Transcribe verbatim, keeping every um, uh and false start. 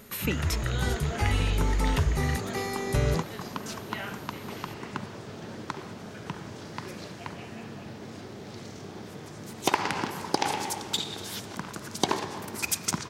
feet.